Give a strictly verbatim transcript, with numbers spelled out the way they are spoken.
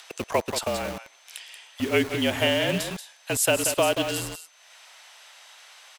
at the proper time. You open your hand and satisfy the